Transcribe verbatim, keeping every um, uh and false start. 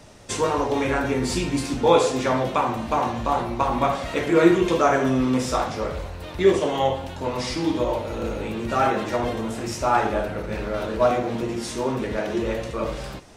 Suonano come i Run D M C, Beastie Boys, diciamo bam bam bam bam bam, e prima di tutto dare un messaggio, ecco. Io sono conosciuto eh, in Italia, diciamo, come freestyler per le varie competizioni, le gare di rap.